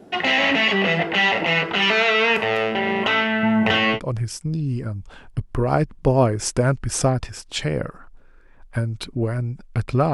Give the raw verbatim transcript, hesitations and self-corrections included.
On his knee, and a bright boy stand beside his chair. And when at last